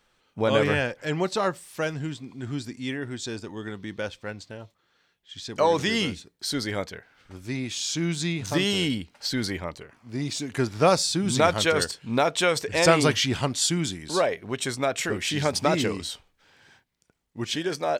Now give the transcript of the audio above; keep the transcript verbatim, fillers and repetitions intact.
whenever. Oh yeah, and what's our friend who's who's the eater who says that we're going to be best friends now? She said, "Oh, the Susie Hunter, the Susie Hunter, the Susie Hunter, the because the Susie not Hunter, just not just. It any, sounds like she hunts Susies, right? Which is not true. She hunts the, nachos, which she does not